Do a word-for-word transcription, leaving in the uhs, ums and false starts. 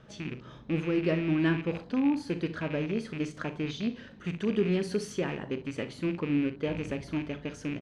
On voit également l'importance de travailler sur des stratégies plutôt de lien social avec des actions communautaires, des actions interpersonnelles.